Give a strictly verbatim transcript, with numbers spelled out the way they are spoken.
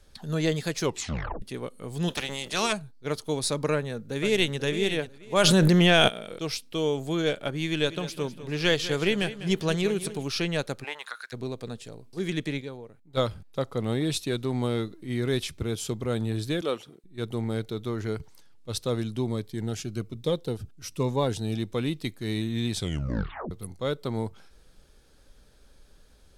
Но я не хочу эти внутренние дела городского собрания, доверие, недоверие. Важно для меня то, что вы объявили о том, что в ближайшее время не планируется повышение отопления, как это было поначалу. Вы вели переговоры. Да, так оно есть. Я думаю, и речь перед собранием сделал. Я думаю, это тоже поставил думать и наших депутатов, что важно или политика, или... Поэтому...